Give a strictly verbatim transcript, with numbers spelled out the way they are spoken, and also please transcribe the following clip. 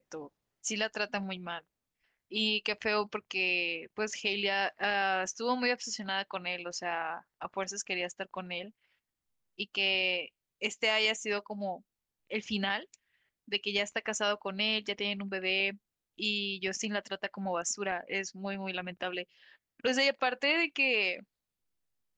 Sí la trata muy mal. Y qué feo porque pues Hailey ah, ah, estuvo muy obsesionada con él, o sea, a fuerzas quería estar con él y que este haya sido como el final de que ya está casado con él, ya tienen un bebé y Justin la trata como basura, es muy, muy lamentable. Pues y aparte de que